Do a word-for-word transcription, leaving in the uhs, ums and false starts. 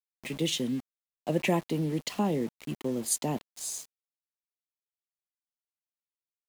tradition of attracting retired people of status.